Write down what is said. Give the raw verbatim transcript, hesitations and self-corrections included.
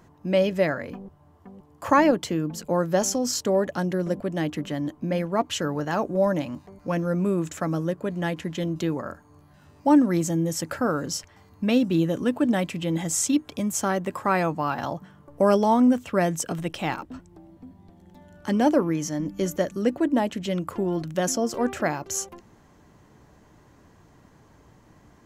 may vary. Cryotubes, or vessels stored under liquid nitrogen, may rupture without warning when removed from a liquid nitrogen dewar. One reason this occurs may be that liquid nitrogen has seeped inside the cryovial or along the threads of the cap. Another reason is that liquid nitrogen-cooled vessels or traps